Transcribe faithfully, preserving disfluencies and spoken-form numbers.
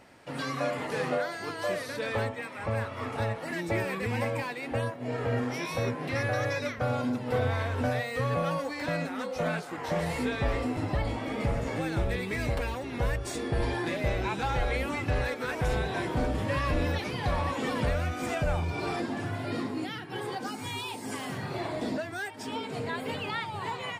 Bueno, te quedo para un match de aparte mío, hay match. ¿Me va sí o no? No, pero se lo come esta. ¿No hay match?